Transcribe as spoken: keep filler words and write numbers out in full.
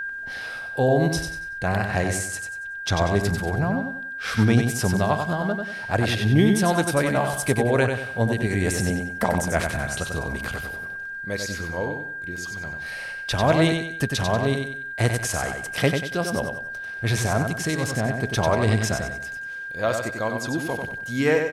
Und der heisst Charlie zum Vornamen, Schmidt zum Nachnamen. Er ist neunzehnhundertzweiundachtzig geboren und ich begrüße ihn ganz recht herzlich durch das Mikrofon. Merci vielmals, grüß dich miteinander. Charlie, der Charlie hat gesagt, kennst du das noch? Hast du eine Sendung gesehen, was gesagt der Charlie hat gesagt? Ja, es gibt ganz auf, aber die